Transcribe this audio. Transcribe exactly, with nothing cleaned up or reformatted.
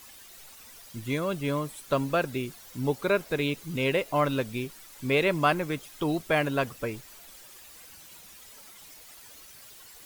ਜਿਉਂ-ਜਿਉਂ ਸਤੰਬਰ ਦੀ ਮੁਕਰਰ ਤਰੀਕ ਨੇੜੇ ਆਉਣ ਲੱਗੀ, ਮੇਰੇ ਮਨ ਵਿਚ ਧੂਹ ਪੈਣ ਲੱਗ ਪਈ.